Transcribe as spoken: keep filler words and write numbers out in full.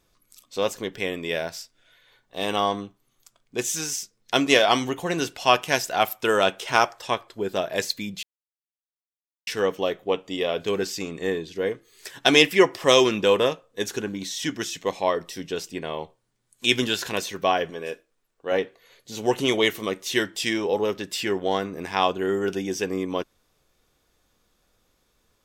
So that's going to be a pain in the ass. And, um, this is, I'm, yeah, I'm recording this podcast after, uh, Cap talked with, uh, S V G of, like, what the, uh, Dota scene is, right? I mean, if you're a pro in Dota, it's going to be super, super hard to just, you know, even just kind of survive in it, right? Just working your way from, like, tier two all the way up to tier one, and how there really isn't any much